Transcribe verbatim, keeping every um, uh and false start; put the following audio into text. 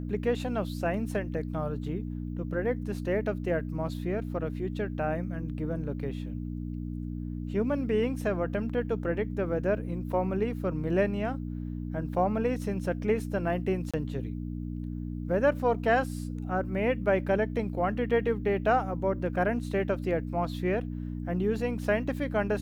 application of science and technology to predict the state of the atmosphere for a future time and given location. Human beings have attempted to predict the weather informally for millennia and formally since at least the nineteenth century. Weather forecasts are made by collecting quantitative data about the current state of the atmosphere and using scientific understanding